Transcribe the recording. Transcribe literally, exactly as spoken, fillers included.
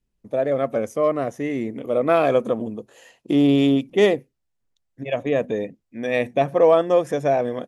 Entraría una persona así, no- pero nada del otro mundo. ¿Y qué? Mira, fíjate, me estás probando, o sea, o sea, me